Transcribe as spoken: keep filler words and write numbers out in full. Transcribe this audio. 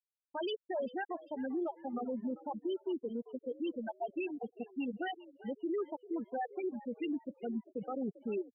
Полиция уже восстановила самолетные события, несколько видов нападений, какие в населенных пунктах отелей в режиме полиции Боруссии.